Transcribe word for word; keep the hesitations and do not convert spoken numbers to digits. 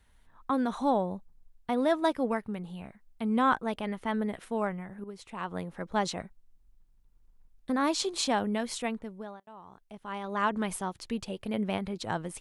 On the whole, I live like a workman here, and not like an effeminate foreigner who is traveling for pleasure. And I should show no strength of will at all if I allowed myself to be taken advantage of as